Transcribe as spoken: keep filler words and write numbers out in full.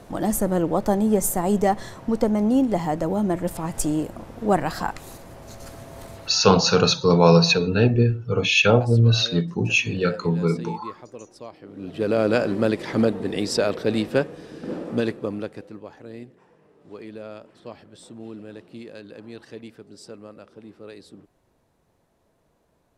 المناسبة الوطنية السعيدة متمنين لها دوام الرفعة والرخاء. Сонце розпливалося в небі, розчавлене, сліпуче, як вибух.